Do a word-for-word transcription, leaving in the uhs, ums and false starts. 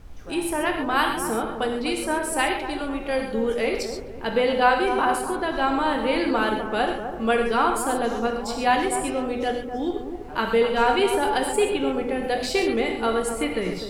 ई सड़क मार्ग सँ पणजी सँ साठि किलोमीटर दूर अछि आ बेलगावी वास्को दा गामा रेल मार्ग पर मडगांव सँ लगभग छियालीस किलोमीटर पूब आ बेलगावी सँ अस्सी किलोमीटर दक्षिण में अवस्थित अछि।